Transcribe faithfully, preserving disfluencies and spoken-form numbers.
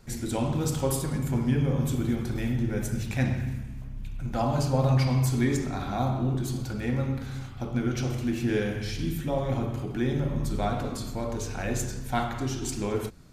Insbesondere ist trotzdem informieren wir uns über die Unternehmen, die wir jetzt nicht kennen. Und damals war dann schon zu lesen, aha, oh, das Unternehmen hat eine wirtschaftliche Schieflage, hat Probleme und so weiter und so fort. Das heißt, faktisch, es läuft